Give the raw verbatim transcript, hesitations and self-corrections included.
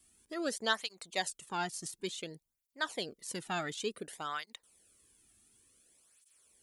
There was nothing to justify suspicion, nothing so far as she could find.